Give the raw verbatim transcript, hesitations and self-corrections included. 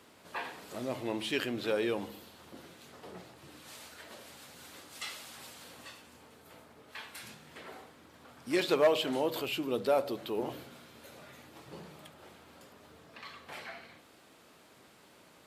אנחנו נמשיך עם זה היום. יש דבר שמאוד חשוב לדעת אותו.